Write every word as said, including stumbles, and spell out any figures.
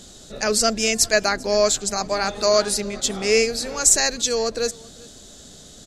É, os ambientes pedagógicos, laboratórios e multimeios e uma série de outras.